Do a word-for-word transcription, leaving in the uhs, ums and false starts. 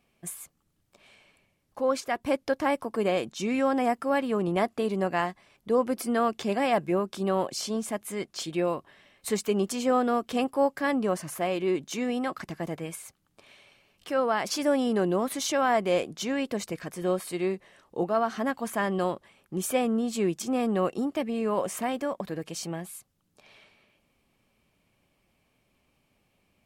ます。こうしたペット大国で重要な役割を担っているのが、動物の怪我や病気の診察・治療、そして日常の健康管理を支える獣医の方々です。今日はシドニーのノースショアで獣医として活動する小川花子さんのにせんにじゅういちねんのインタビューを再度お届けします。